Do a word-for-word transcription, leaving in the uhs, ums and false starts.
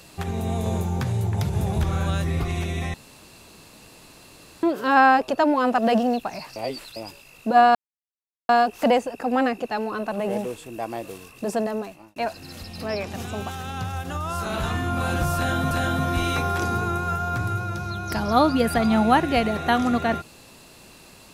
Uh, kita mau antar daging nih Pak ya? Ya. Ba uh, ke desa kemana kita mau antar daging? Ke Dusun Damai dulu. Dusun Damai. Ah. Yuk, mari kita langsung Pak. Kalau biasanya warga datang menukar